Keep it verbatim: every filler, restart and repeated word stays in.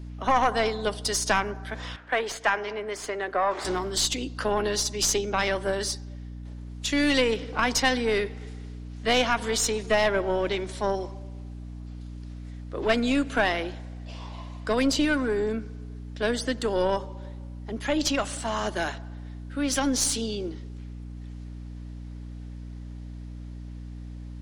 Oh, they love to stand, pray standing in the synagogues and on the street corners to be seen by others. Truly, I tell you, they have received their reward in full. But when you pray, go into your room, close the door, and pray to your Father, who is unseen.